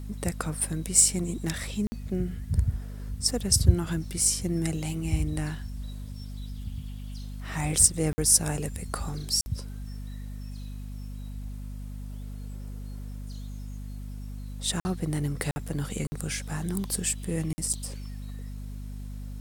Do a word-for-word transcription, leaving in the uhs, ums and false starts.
der Kopf ein bisschen nach hinten, so dass du noch ein bisschen mehr Länge in der Halswirbelsäule bekommst. Schau, ob in deinem Körper noch irgendwo Spannung zu spüren ist.